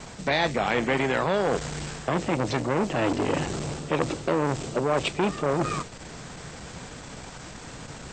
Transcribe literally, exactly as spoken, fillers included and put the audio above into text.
bad guy invading their home. I think it's a great idea. It'll, it'll watch people